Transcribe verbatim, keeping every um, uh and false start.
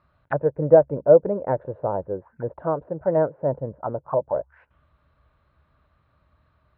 After conducting opening exercises, Miz Thompson pronounced sentence on the culprit.